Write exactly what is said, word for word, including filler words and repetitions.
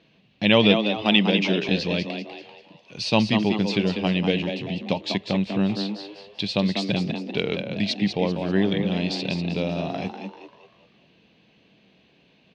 I know that, I know that honey badger is like, some people consider honey badger to be toxic conference. To some extent, uh, these people are really nice, and uh, I,